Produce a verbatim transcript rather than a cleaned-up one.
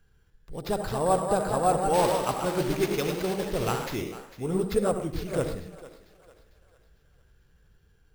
পচা খাবারটা খাওয়ার পর আপনাকে দেখে কেমন কেমন একটা লাগছে, মনে হচ্ছে না আপনি ঠিক আছেন।